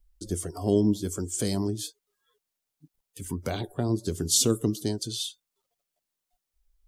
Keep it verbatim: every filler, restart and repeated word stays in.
different homes, different families, different backgrounds, different circumstances.